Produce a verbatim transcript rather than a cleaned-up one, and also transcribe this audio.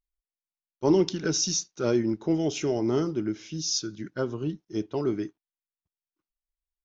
Pendant qu'il assiste à une convention en Inde, le fils du Havri est enlevé.